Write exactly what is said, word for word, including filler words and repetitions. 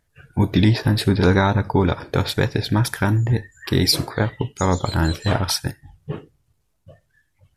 Utilizan su delgada cola, dos veces más grande que su cuerpo, para balancearse.